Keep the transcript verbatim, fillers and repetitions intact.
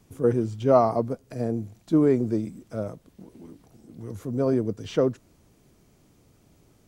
for his job and doing the, uh, we're familiar with the show